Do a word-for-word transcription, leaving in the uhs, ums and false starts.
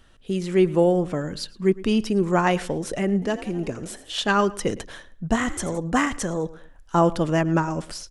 His revolvers, repeating rifles and ducking guns shouted, "Battle! Battle!" out of their mouths.